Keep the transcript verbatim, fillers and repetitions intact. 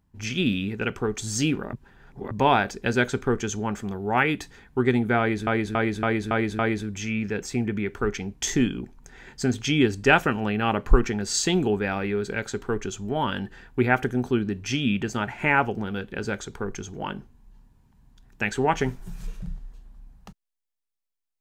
g that approach zero. But as x approaches one from the right, we're getting values, values, values, values, values, values of g that seem to be approaching two. Since g is definitely not approaching a single value as x approaches one, we have to conclude that g does not have a limit as x approaches one. Thanks for watching.